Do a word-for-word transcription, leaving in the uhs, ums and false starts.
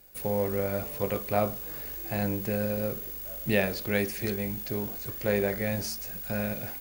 for uh, for the club, and uh, yeah, it's a great feeling to to play against uh,